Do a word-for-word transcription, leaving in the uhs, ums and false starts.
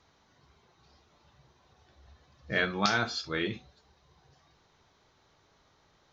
And lastly,